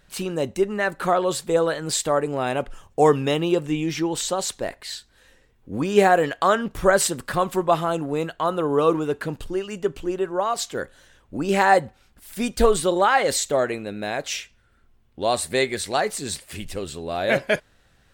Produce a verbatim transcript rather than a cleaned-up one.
team that didn't have Carlos Vela in the starting lineup or many of the usual suspects. We had an unimpressive come-from-behind win on the road with a completely depleted roster. We had Fito Zelaya starting the match. Las Vegas Lights is Fito Zelaya.